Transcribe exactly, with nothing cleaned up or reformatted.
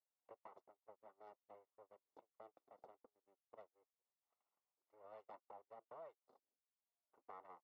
que passam tratamento aí cerca de cinquenta a sessenta milímetros por vez de hoje até o dia dois para